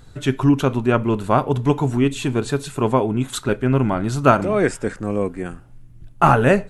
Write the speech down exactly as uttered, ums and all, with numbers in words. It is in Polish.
klucza do Diablo dwa, odblokowuje ci się wersja cyfrowa u nich w sklepie normalnie za darmo. To jest technologia. Ale